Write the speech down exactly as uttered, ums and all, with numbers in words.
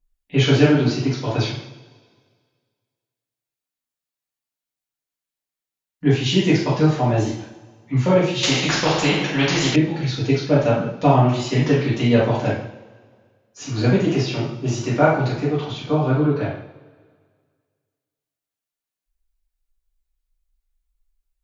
Et choisir le dossier d'exportation. Le fichier est exporté au format zip. Une fois le fichier exporté, le dézipper pour qu'il soit exploitable par un logiciel tel que T I A Portal. Si vous avez des questions, n'hésitez pas à contacter votre support Rego local.